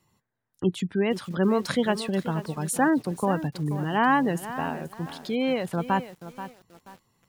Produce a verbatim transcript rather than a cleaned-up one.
Et tu peux être vraiment très rassuré par rapport à ça. Ton corps va pas tomber malade, c'est pas compliqué, ça va pas